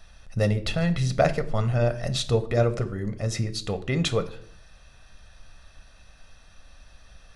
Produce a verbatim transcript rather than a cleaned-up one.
and then he turned his back upon her and stalked out of the room as he had stalked into it.